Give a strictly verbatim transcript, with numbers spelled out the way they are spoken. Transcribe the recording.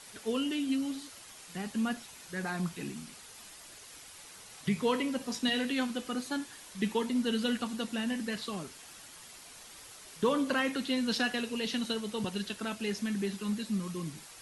Only use that much that I am telling you. Decoding the personality of the person, decoding the result of the planet, that's all. Don't try to change Dasha calculations or Bhadra Chakra placement based on this. No, don't do.